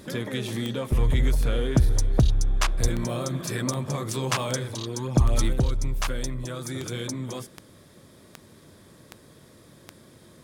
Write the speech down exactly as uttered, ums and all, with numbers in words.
Täglich wieder flockiges Haze. In meinem Themenpark so high. Die wollten Fame, ja sie reden was.